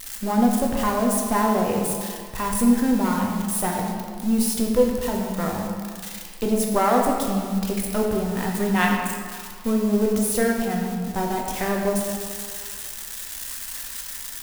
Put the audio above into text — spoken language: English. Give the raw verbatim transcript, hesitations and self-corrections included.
One of the palace valets, passing her by, said, "You stupid peasant girl. It is well the king takes opium every night, or you would disturb him by that terrible